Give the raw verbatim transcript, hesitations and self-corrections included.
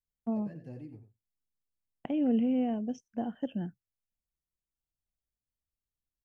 اه. تعبان تقريبا. ايوه اللي هي بس ده اخرها.